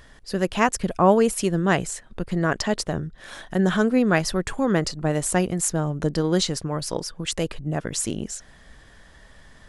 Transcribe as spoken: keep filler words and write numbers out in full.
So the cats could always see the mice, but could not touch them, and the hungry mice were tormented by the sight and smell of the delicious morsels which they could never seize.